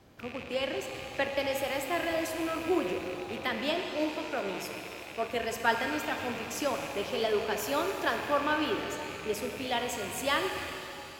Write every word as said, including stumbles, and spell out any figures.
Gutiérrez, pertenecer a esta red es un orgullo y también un compromiso, porque respalda nuestra convicción de que la educación transforma vidas y es un pilar esencial